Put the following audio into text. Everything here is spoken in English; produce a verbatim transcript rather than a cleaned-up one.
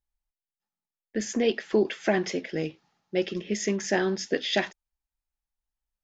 The snake fought frantically, making hissing sounds that shattered.